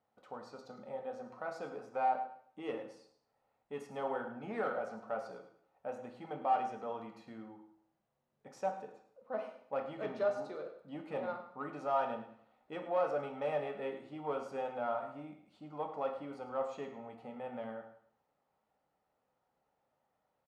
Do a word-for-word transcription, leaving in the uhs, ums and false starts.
respiratory system, and as impressive as that is, it's nowhere near as impressive as the human body's ability to accept it. Right. Like you can adjust to it. You can yeah. redesign, and it was. I mean, man, it, it, he was in. Uh, he he looked like he was in rough shape when we came in there.